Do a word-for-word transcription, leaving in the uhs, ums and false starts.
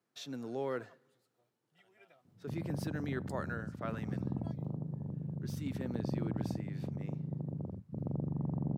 in the Lord. So if you consider me your partner, Philemon, receive him as you would receive me.